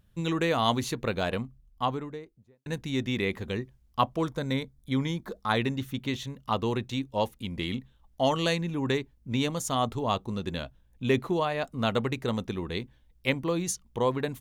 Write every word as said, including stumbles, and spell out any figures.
നിങ്ങളുടെ ആവശ്യപ്രകാരം അവരുടെ ജനനത്തീയതി രേഖകൾ അപ്പോൾ തന്നെ യുണീക് ഐഡന്റിഫിക്കേഷൻ അതോറിറ്റി ഓഫ് ഇന്ത്യയിൽ ഓൺലൈനിലൂടെ നിയമസാധുവാക്കുന്നതിന് ലഘുവായ നടപടിക്രമത്തിലൂടെ എംപ്ലോയീസ് പ്രൊവിഡന്റ്